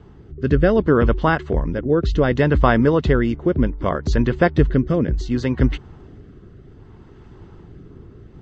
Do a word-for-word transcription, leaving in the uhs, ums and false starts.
The developer of a platform that works to identify military equipment parts and defective components using computer